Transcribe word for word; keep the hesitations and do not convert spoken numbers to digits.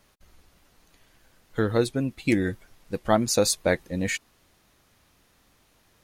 Her husband Peter, the prime suspect initially.